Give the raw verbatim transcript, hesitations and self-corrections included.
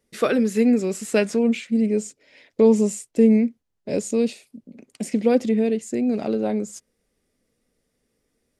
Vor allem singen so. Es ist halt so ein schwieriges, großes Ding. Weißt du, ich, es gibt Leute, die höre ich singen und alle sagen, das